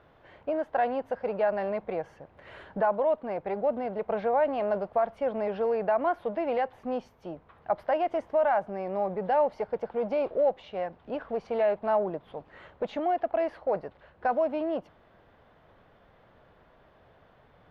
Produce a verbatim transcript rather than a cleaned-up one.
и на страницах региональной прессы. Добротные, пригодные для проживания многоквартирные жилые дома суды велят снести. Обстоятельства разные, но беда у всех этих людей общая. Их выселяют на улицу. Почему это происходит? Кого винить?